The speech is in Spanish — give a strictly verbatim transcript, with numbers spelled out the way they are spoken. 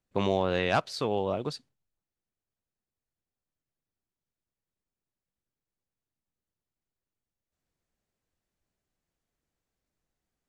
como de apps o algo así.